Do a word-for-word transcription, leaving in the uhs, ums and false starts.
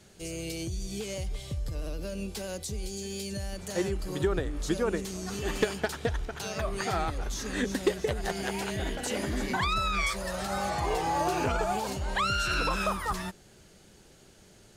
Ini video nih, video nih.